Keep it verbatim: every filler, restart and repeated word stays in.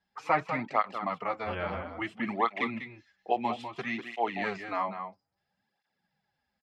exciting times, my brother. Yeah. Uh, we've been working almost three, four years now.